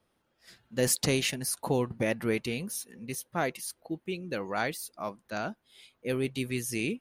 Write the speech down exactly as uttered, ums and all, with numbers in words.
The station scored bad ratings, despite scooping the rights of the Eredivisie.